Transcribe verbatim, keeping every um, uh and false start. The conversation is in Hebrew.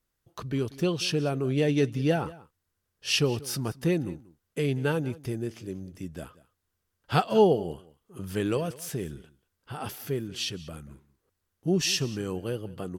ביותר שלנו היא הידיעה שעוצמתנו אינה ניתנת למדידה. האור ולא הצל, האפל שבנו, הוא שמעורר בנו